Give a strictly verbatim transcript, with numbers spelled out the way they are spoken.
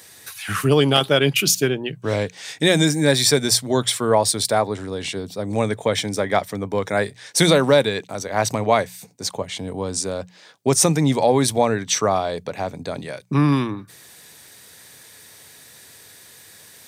they're really not that interested in you. Right. And, this, and as you said, this works for also established relationships. Like one of the questions I got from the book, and I, as soon as I read it, I was like, I asked my wife this question. It was, uh, what's something you've always wanted to try but haven't done yet? Mm.